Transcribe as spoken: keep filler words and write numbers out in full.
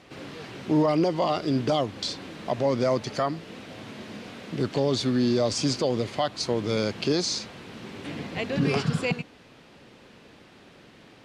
We were never in doubt about the outcome because we assist all the facts of the case. I don't wish to say anything.